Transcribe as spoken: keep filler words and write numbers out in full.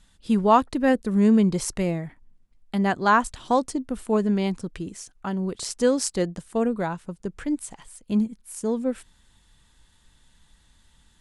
He walked about the room in despair, and at last halted before the mantelpiece, on which still stood the photograph of the princess in its silver